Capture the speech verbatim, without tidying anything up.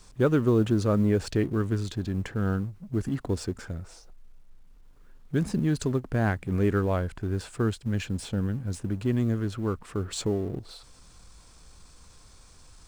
The other villages on the estate were visited in turn with equal success. Vincent used to look back in later life to this first mission sermon as the beginning of his work for souls.